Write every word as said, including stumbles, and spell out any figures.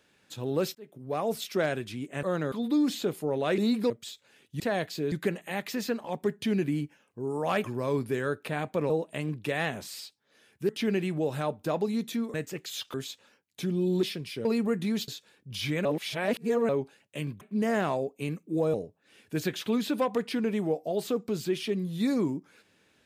holistic wealth strategy and earn exclusive for life legal taxes, you can access an opportunity right grow their capital and gas. The opportunity will help W two and its excurse to relationship reduce general shagero and now in oil. This exclusive opportunity will also position you